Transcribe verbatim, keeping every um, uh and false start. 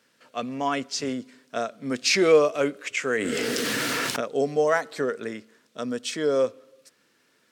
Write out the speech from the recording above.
a mighty, uh, mature oak tree, uh, or more accurately, a mature